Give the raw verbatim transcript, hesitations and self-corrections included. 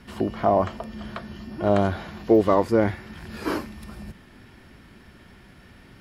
full power uh, ball valve there.